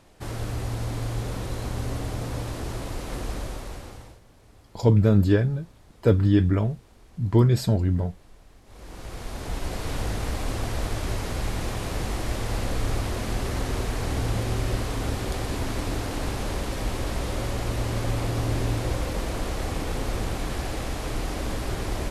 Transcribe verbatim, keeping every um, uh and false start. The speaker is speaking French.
Robe d'indienne, tablier blanc, bonnet sans ruban.